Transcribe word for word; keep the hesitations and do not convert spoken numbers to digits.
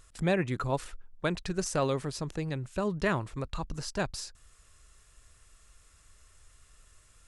Merdukov went to the cellar for something and fell down from the top of the steps.